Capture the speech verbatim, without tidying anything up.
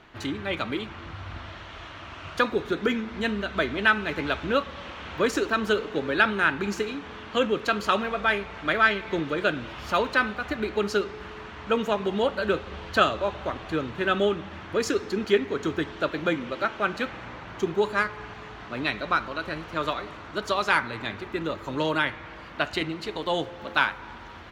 chí ngay cả Mỹ. Trong cuộc duyệt binh nhân bảy mươi năm ngày thành lập nước, với sự tham dự của mười lăm nghìn binh sĩ, hơn một trăm sáu mươi máy bay, máy bay cùng với gần sáu trăm các thiết bị quân sự, Đông Phong bốn mươi mốt đã được trở qua quảng trường Thiên An Môn với sự chứng kiến của Chủ tịch Tập Cận Bình và các quan chức Trung Quốc khác. Và hình ảnh các bạn cũng đã theo dõi rất rõ ràng là hình ảnh chiếc tên lửa khổng lồ này đặt trên những chiếc ô tô vận tải.